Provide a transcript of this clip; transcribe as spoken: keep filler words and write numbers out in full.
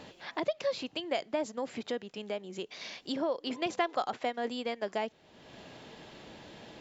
I think cause she think that there's no future between them is it 以后 if next time got a family then the guy